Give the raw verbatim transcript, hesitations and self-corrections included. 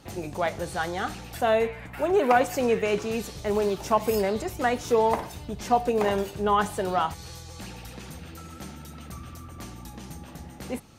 A great lasagna. So when you're roasting your veggies and when you're chopping them, just make sure you're chopping them nice and rough. This